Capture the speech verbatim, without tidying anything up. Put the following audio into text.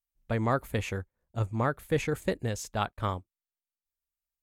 by Mark Fisher of mark fisher fitness dot com.